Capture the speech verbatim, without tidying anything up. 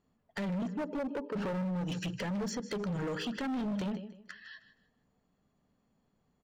Al mismo tiempo que fueron modificándose tecnológicamente,